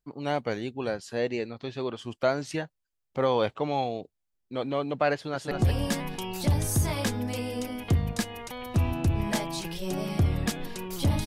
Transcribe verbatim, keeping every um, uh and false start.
una película, serie, no estoy seguro, sustancia, pero es como, no, no, no parece una serie. Just say to me that you care.